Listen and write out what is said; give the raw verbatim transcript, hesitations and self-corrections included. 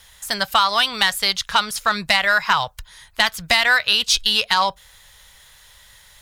And the following message comes from BetterHelp. That's Better, H E L P.